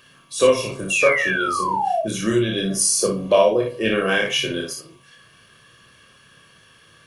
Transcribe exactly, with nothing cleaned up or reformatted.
Social constructionism is rooted in symbolic interactionism.